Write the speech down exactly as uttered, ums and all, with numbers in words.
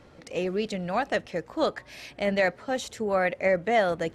a region north of Kirkuk in their push toward Erbil, the